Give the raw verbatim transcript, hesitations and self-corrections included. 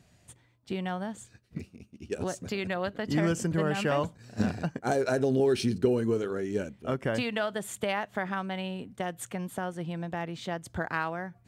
Do you know this? Yes. What, do you know what the term? You listen to our numbers? show? I, I don't know where she's going with it right yet. Okay. Do you know the stat for how many dead skin cells a human body sheds per hour?